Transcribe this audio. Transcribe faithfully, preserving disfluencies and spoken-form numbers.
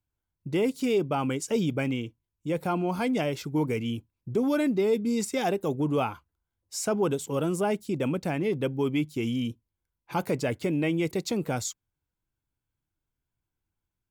Da yake ba mai tsayi ba ne, ya kamo hanya ya shigo gari. Duk wurin da ya bi sai a riƙa guduwa, saboda tsoron zaki da mutane da dabbobi ke yi. Haka jakin nan ya ta cin kasuwa.